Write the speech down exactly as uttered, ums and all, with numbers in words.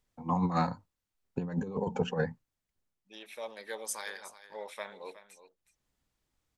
ان هم بيمجدوا القطه شويه. دي فعلا إجابة صحيحة، هو فعلا القط.